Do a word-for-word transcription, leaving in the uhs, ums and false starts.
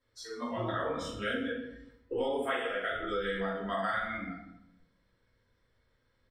Se uno cuando era uno simplemente, luego falla de cálculo de Matumamán